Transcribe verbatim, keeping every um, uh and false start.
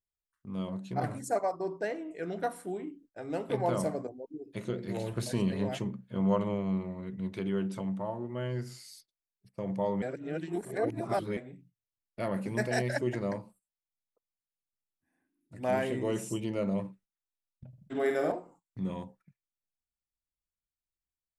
Não, aqui Aqui em não. Salvador tem, eu nunca fui. Não que eu moro em Então, Salvador, eu moro é que, é que tipo longe, mas assim, a tem gente, lá. eu moro no, no interior de São Paulo, mas São Paulo mesmo, Eu digo, eu já muitos aí. falei. Ah, mas aqui não tem iFood, não. Aqui não chegou Mas. iFood ainda, não. Chegou ainda não? Não.